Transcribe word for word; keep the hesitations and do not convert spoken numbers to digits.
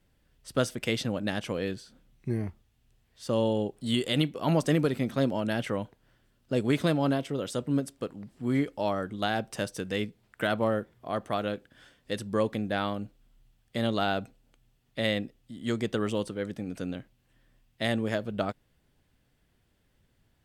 specification of what natural is. Yeah. So you any almost anybody can claim all natural. Like we claim all natural, our supplements, but we are lab tested. They grab our, our product, it's broken down in a lab, and you'll get the results of everything that's in there. And we have a doc.